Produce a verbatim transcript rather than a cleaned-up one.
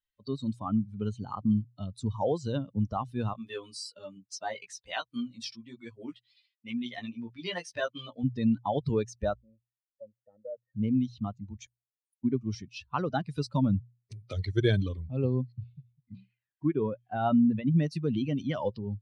Autos und vor allem über das Laden äh, zu Hause. Und dafür haben wir uns ähm, zwei Experten ins Studio geholt, nämlich einen Immobilienexperten und den Autoexperten vom Standard, nämlich Martin Butsch, Guido Glušić. Hallo, danke fürs Kommen. Danke für die Einladung. Hallo. Guido, ähm, wenn ich mir jetzt überlege, ein E-Auto